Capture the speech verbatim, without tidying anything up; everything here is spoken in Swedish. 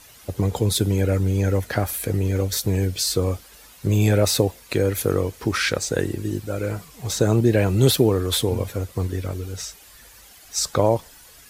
Att man konsumerar mer av kaffe, mer av snus och mera socker för att pusha sig vidare. Och sen blir det ännu svårare att sova för att man blir alldeles skakig